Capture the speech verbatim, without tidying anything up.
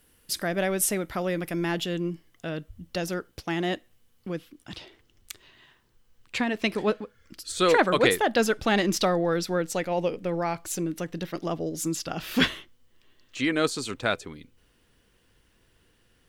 describe it, I would say would probably like imagine a desert planet with I'm trying to think of what, what so Trevor, okay. What's that desert planet in Star Wars where it's like all the, the rocks and it's like the different levels and stuff? Geonosis or Tatooine?